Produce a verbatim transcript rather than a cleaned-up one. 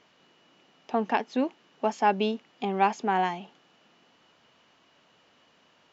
Tonkatsu Wasabi and Ras Malai